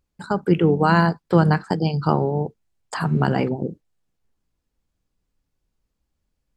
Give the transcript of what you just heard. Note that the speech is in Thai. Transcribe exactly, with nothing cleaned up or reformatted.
เข้าไปดูว่าตัวนักแสดงเขาทำอะไรไว้